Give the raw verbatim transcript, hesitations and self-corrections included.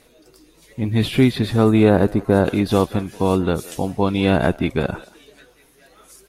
In history, Caecilian Attica is often called Pomponia Attica.